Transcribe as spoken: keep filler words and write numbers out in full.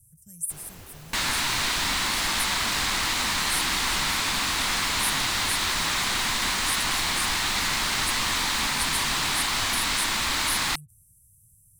Replace the soap for